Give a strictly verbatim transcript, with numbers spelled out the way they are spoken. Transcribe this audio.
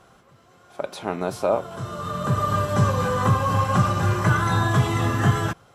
If I turn this up.